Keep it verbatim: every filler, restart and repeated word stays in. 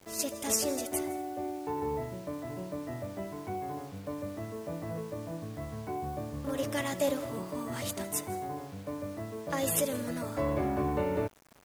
知った真実。森から出る方法は一つ。愛する者を